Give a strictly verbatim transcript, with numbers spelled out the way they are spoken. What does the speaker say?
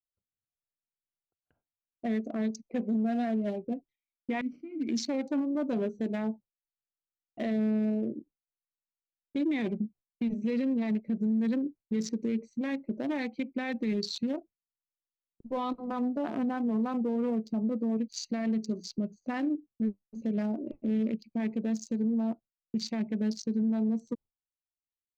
Evet, artık kadınlar her yerde. Yani, şey, iş ortamında da mesela, eee, bilmiyorum, bizlerin, yani kadınların yaşadığı eksiler kadar erkekler de yaşıyor. Bu anlamda önemli olan doğru ortamda doğru kişilerle çalışmak. Sen mesela, eee, ekip arkadaşlarınla, iş arkadaşlarınla nasıl